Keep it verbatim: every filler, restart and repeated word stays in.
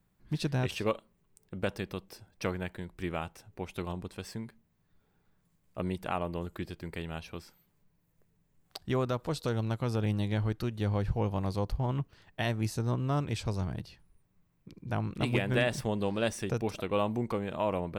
Micsodát? És csak a betiltott csak nekünk privát postagalambot veszünk, amit állandóan küldhetünk egymáshoz. Jó, de a postagalambnak az a lényege, hogy tudja, hogy hol van az otthon, elviszed onnan, és hazamegy. Nem, nem igen, úgy, de ezt mondom, lesz egy tehát... postagalambunk, ami arra van